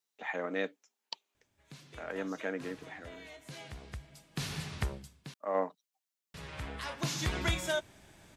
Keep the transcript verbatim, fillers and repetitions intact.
الحيوانات ايام ما كانت جنينه الحيوانات. اه